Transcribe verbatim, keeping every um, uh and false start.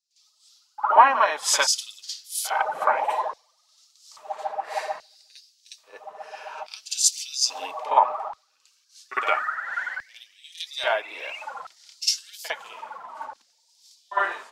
Why am I obsessed with fat, Frank? I'm just pleasantly plump. We're done. Anyway, you get the idea. Terrific game.